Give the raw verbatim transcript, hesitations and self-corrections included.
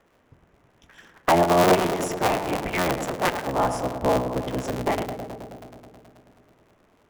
I have already described the appearance of that colossal bulk which was embedded in it.